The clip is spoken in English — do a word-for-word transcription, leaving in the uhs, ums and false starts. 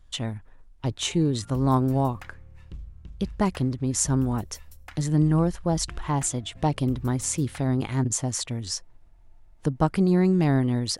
I choose the long walk. It beckoned me somewhat, as the Northwest Passage beckoned my seafaring ancestors. The buccaneering mariners